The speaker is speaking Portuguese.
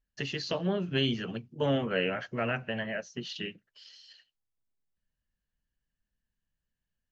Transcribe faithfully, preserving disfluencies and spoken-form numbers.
Assisti só uma vez, é muito bom, velho. Eu acho que vale a pena reassistir.